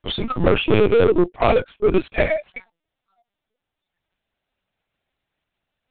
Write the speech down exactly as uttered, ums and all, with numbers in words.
some commercially available products for this task.